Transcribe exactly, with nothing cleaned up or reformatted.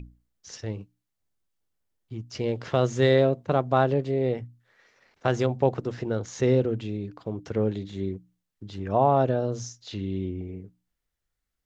sim. E tinha que fazer o trabalho de fazer um pouco do financeiro, de controle de, de horas, de